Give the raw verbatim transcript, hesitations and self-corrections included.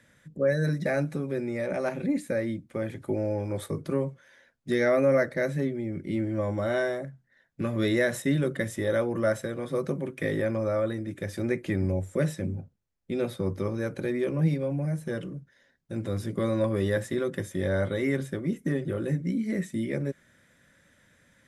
Después del llanto venía a la risa y pues como nosotros llegábamos a la casa y mi, y mi mamá nos veía así, lo que hacía era burlarse de nosotros porque ella nos daba la indicación de que no fuésemos y nosotros de atrevidos nos íbamos a hacerlo. Entonces cuando nos veía así, lo que hacía era reírse, ¿viste? Yo les dije, sigan.